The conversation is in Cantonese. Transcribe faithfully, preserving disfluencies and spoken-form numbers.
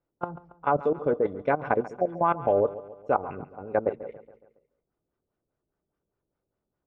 啊，阿祖佢哋而家喺西灣河站等緊你哋。